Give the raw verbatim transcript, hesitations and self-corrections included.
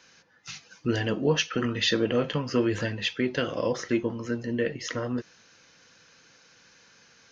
Seine ursprüngliche Bedeutung sowie seine spätere Auslegung sind in der Islamwissenschaft.